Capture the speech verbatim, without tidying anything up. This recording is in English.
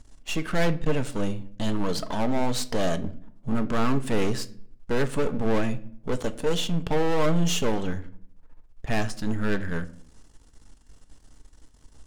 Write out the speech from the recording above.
She cried pitifully and was almost dead when a brown-faced, barefoot boy with a fishing pole on his shoulder passed and heard her.